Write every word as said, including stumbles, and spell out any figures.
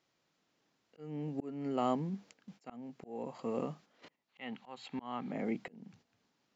Ng Woon Lam, Zhang Bohe, and Osman Merchant.